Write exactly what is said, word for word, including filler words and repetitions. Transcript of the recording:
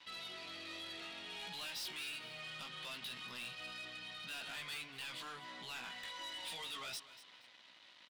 Bless me abundantly, that I may never lack for the rest